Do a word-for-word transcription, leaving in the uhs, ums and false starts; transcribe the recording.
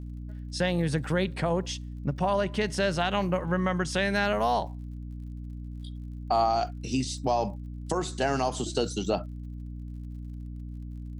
saying he was a great coach. And the Paulie kid says, I don't remember saying that at all. Uh, he's, well, first, Darren also says there's a